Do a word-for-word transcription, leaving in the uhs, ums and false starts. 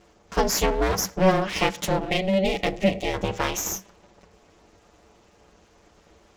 Consumers will have to manually upgrade their device.